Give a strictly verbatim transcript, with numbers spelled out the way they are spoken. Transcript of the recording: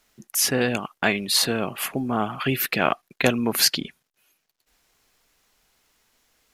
Itzer a une sœur, Frouma Rivka Galmovsky.